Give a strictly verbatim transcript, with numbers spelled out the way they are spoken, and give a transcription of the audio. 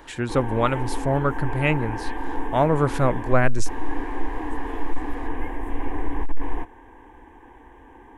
pictures of one of his former companions. Oliver felt glad to